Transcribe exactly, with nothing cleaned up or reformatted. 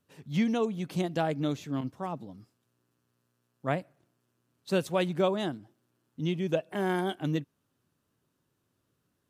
You know you can't diagnose your own problem, right? So that's why you go in and you do the uh, and the